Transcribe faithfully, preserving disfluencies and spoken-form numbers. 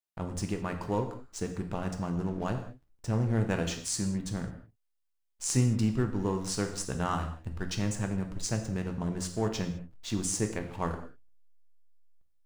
I went to get my cloak, said goodbye to my little wife, telling her that I should soon return. Seeing deeper below the surface than I, and perchance having a presentiment of my misfortune, she was sick at heart.